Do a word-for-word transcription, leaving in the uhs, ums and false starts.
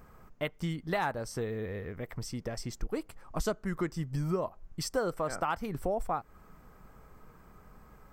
at de lærer deres, øh, hvad kan man sige, deres historik, og så bygger de videre, i stedet for at starte ja. helt forfra.